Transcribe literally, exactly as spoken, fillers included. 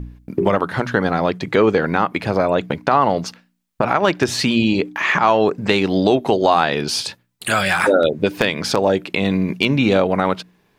whatever country I'm in, I like to go there, not because I like McDonald's, but I like to see how they localized oh, yeah. the, the thing. So like in India, when I went to